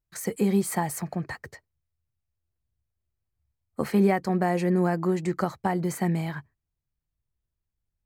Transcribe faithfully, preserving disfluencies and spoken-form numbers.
se hérissa à son contact. Ophélia tomba à genoux à gauche du corps pâle de sa mère.